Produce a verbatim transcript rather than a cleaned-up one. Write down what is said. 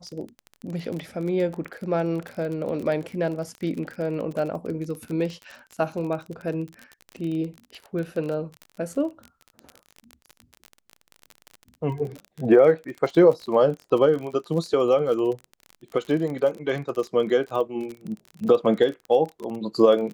so mich um die Familie gut kümmern können und meinen Kindern was bieten können und dann auch irgendwie so für mich Sachen machen können, die ich cool finde. Weißt du? Mhm. Ja, ich, ich verstehe, was du meinst. Dabei, und dazu muss ich auch sagen, also ich verstehe den Gedanken dahinter, dass man Geld haben, dass man Geld braucht, um sozusagen